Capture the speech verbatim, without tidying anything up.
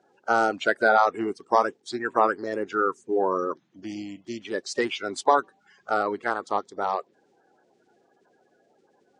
Um, check that out. Who is a product senior product manager for the D G X Station and Spark. Uh, we kind of talked about